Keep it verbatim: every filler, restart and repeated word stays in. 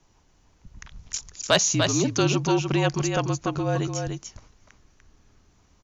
Спасибо, Спасибо, мне тоже было приятно с тобой поговорить.